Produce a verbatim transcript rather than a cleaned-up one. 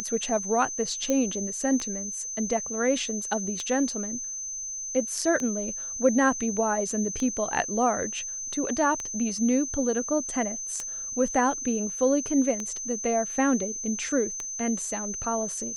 which have wrought this change in the sentiments and declarations of these gentlemen, it certainly would not be wise in the people at large to adopt these new political tenets without being fully convinced that they are founded in truth and sound policy.